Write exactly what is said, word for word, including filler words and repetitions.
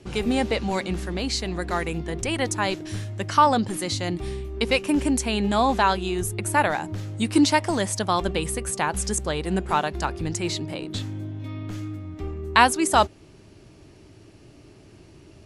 Give me a bit more information regarding the data type, the column position, if it can contain null values, et cetera. You can check a list of all the basic stats displayed in the product documentation page. As we saw